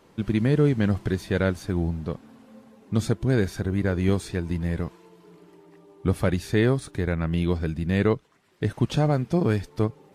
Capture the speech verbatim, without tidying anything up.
el primero y menospreciará al segundo. No se puede servir a Dios y al dinero. Los fariseos, que eran amigos del dinero, escuchaban todo esto